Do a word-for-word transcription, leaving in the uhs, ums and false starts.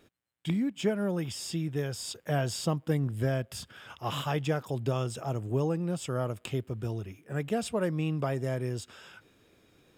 Do you generally see this as something that a hijackal does out of willingness or out of capability? And I guess what I mean by that is